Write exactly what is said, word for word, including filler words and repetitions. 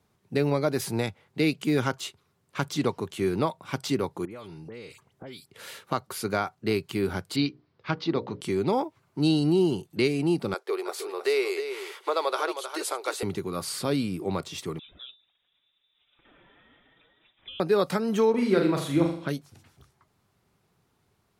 電話がですね ゼロきゅうはち はちろくきゅう のはちろくよんゼロ、はい、ファックスが ゼロきゅうはち はちろくきゅう のににゼロにとなっておりますので、まだまだ張り切って参加してみてください。お待ちしております。では誕生日やりますよ。はい。